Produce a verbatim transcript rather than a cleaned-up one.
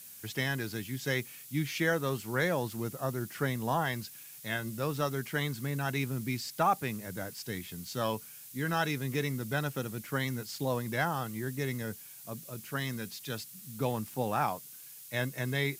Understand is, as you say, you share those rails with other train lines, and those other trains may not even be stopping at that station. So you're not even getting the benefit of a train that's slowing down. You're getting a, a, a train that's just going full out. And and they